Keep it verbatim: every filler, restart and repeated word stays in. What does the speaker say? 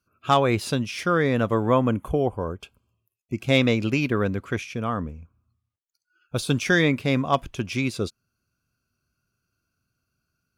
how a centurion of a Roman cohort became a leader in the Christian army. A centurion came up to Jesus